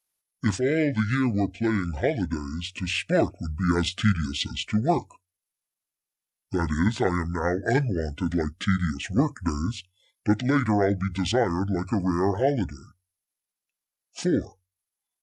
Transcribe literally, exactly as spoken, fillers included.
If all the year were playing holidays, to sport would be as tedious as to work. That is, I am now unwanted like tedious work-days, but later I'll be desired like a rare holiday. four.